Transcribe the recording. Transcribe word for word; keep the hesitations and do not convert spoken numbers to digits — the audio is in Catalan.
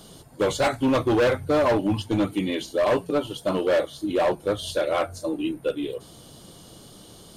Del cert d'una coberta, alguns tenen finestra, altres estan oberts i altres cegats en l'interior.